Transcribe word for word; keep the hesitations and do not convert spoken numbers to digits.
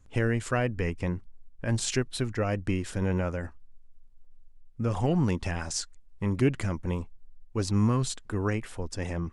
hairy fried bacon, and strips of dried beef in another. The homely task, in good company, was most grateful to him.